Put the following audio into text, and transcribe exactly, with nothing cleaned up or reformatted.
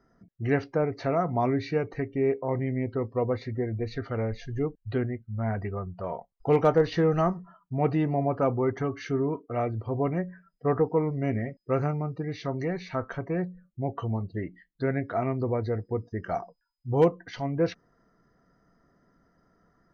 গ্রেফতার ছাড়া মালয়েশিয়া থেকে অনিয়মিত প্রবাসীদের দেশে ফেরার সুযোগ দৈনিক নয়া দিগন্ত। কলকাতার শিরোনাম, মোদি মমতা বৈঠক শুরু রাজভবনে, প্রোটোকল মেনে প্রধানমন্ত্রীর সঙ্গে সাক্ষাতে মুখ্যমন্ত্রী। দৈনিক আনন্দবাজার পত্রিকা। ভোট সন্দেশ